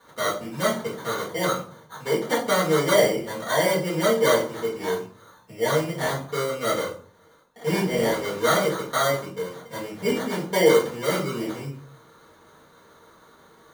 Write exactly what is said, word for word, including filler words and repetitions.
Diagnostic for the film. They kept on their way, and all of the locals interviewed, one after another. Anyone was rather surprised at this, and in case you report, for whatever reason,